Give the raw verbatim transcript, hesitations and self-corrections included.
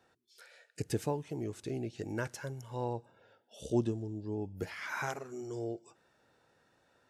اتفاقی که میفته اینه که نه تنها خودمون رو به هر نوع